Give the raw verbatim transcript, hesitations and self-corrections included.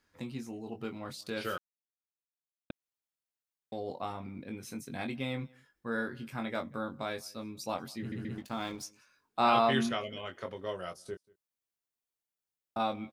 I think he's a little bit more stiff. Sure. Um, in the Cincinnati game, where he kind of got burnt by some slot receiver a few times. Um, Pierce got him on a couple go routes too. Um,